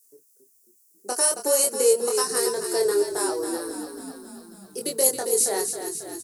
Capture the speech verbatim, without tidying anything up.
Baka pwede makahanap ka ng tao na ibibenta mo siya